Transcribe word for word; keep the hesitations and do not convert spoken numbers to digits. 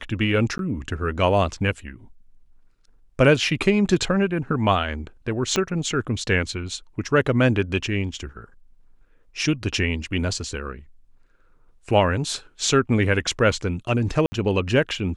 to be untrue to her gallant nephew. But as she came to turn it in her mind, there were certain circumstances which recommended the change to her, should the change be necessary. Florence certainly had expressed an unintelligible objection